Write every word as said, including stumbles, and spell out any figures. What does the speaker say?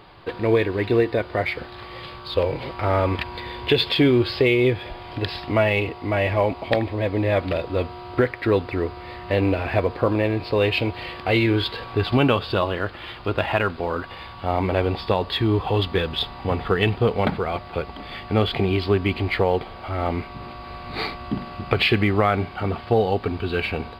no way to regulate that pressure. So um, just to save this my my home, home from having to have the, the brick drilled through and uh, have a permanent installation, I used this windowsill here with a header board, um, and I've installed two hose bibs, one for input, one for output, and those can easily be controlled, um, but should be run on the full open position.